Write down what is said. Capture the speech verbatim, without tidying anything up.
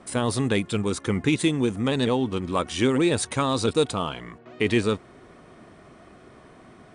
two thousand eight and was competing with many old and luxurious cars at the time. It is a